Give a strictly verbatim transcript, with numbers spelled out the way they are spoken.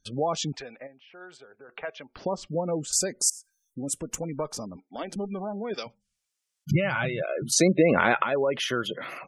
Washington and Scherzer, they're catching plus one oh six. You want to put twenty bucks on them. Line's moving the wrong way, though. Yeah, I, uh, same thing. I, I like Scherzer.